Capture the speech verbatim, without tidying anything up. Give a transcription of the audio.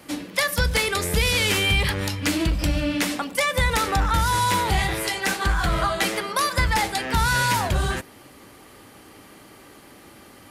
That's what they don't see. Mm-mm. I'm dancing on my own. Dancing on my own. I'll make the moves as I go.